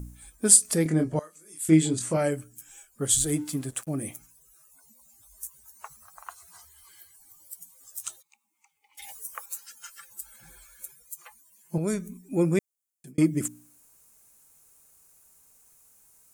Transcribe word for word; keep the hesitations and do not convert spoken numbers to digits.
This is taken in part of Ephesians five, verses eighteen to twenty. When we when we meet before